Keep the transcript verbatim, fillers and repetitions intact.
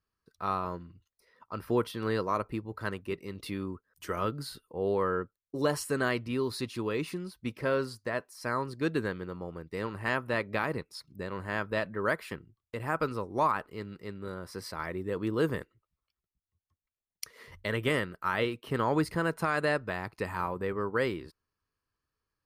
Um, unfortunately, a lot of people kind of get into drugs or less than ideal situations because that sounds good to them in the moment. They don't have that guidance. They don't have that direction. It happens a lot in, in the society that we live in. And again, I can always kind of tie that back to how they were raised.